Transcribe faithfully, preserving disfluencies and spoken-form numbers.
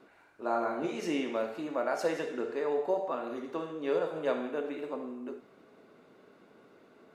là là nghĩ gì mà khi mà đã xây dựng được cái ô cốp, mà hình tôi nhớ là không nhầm, đơn vị nó còn được